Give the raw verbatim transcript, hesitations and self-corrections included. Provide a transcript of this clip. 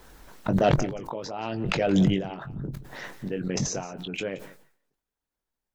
a darti qualcosa anche al di là del messaggio, cioè